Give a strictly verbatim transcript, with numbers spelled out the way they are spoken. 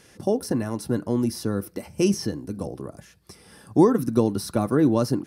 Polk's announcement only served to hasten the gold rush. Word of the gold discovery wasn't